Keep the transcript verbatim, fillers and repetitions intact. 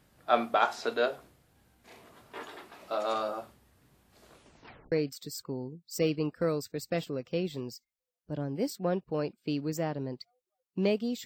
ambassador. Uh... Braids to school, saving curls for special occasions, but on this one point Fee was adamant. Meggie